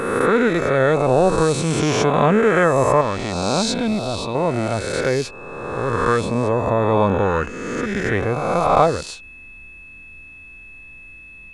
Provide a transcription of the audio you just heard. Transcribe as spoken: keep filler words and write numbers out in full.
Hey there, the whole person is on your phone. In the United States, all persons are cargo on board, treated as pirates.